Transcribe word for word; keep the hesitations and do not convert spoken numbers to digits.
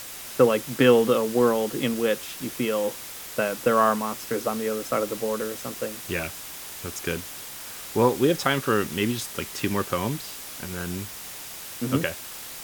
to like build a world in which you feel that there are monsters on the other side of the border or something. Yeah, that's good. Well, we have time for maybe just like two more poems, and then mm-hmm. okay.